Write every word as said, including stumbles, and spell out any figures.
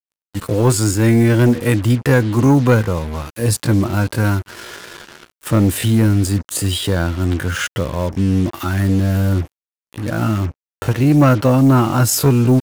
Die große Sängerin Edita Gruberova ist im Alter von vierundsiebzig Jahren gestorben. Eine, ja, Primadonna assoluta.